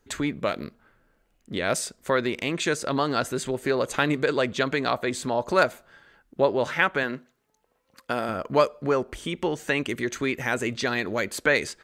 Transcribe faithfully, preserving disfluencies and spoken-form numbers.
tweet button. Yes, for the anxious among us, this will feel a tiny bit like jumping off a small cliff. What will happen, uh, what will people think if your tweet has a giant white space?